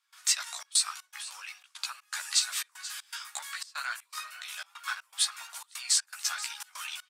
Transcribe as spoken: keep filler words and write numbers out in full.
si accusa ijoolleen tan kan isa fe'u qopheessaadhaan waliin gaila ana obsama kootii sagantaa keenya waliin